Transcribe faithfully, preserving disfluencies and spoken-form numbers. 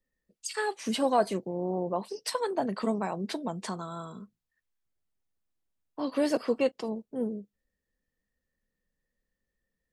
차 부셔 가지고 막 훔쳐간다는 그런 말 엄청 많잖아. 아 그래서 그게 또 음.